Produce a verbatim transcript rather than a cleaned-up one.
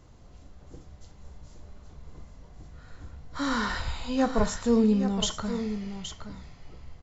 я простыл немножко